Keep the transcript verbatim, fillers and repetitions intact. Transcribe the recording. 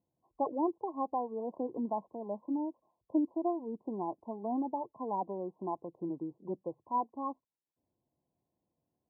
but wants to help our real estate investor listeners, consider reaching out to learn about collaboration opportunities with this podcast